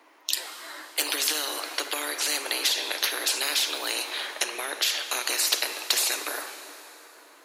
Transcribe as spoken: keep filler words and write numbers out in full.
In Brazil, the bar examination occurs nationally in March, August, and December.